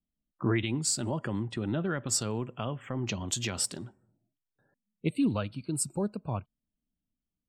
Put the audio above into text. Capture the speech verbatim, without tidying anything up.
Greetings and welcome to another episode of From John to Justin. If you like, you can support the podcast